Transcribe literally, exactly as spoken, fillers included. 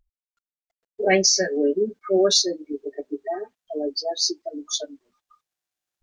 L'any següent fou ascendit a capità de l'exèrcit de Luxemburg.